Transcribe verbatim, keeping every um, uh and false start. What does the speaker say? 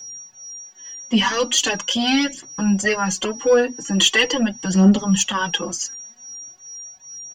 Die Hauptstadt Kiew und Sewastopol sind Städte mit besonderem Status.